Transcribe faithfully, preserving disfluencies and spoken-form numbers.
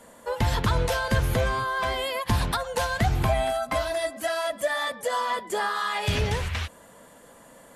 I'm gonna fly, I'm gonna feel, gonna die, die, die, die.